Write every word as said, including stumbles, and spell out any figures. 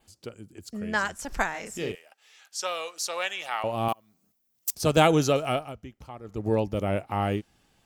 It's, it's crazy. Not surprised. Yeah, yeah, yeah. So, so anyhow, um, so that was a, a, a big part of the world that I, I